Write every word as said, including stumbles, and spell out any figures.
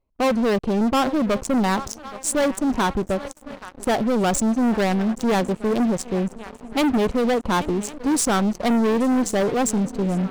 Old Hurricane bought her books and maps, slates and copybooks, set her lessons in grammar, geography, and history, and made her write copies, do sums, and read and recite lessons to him.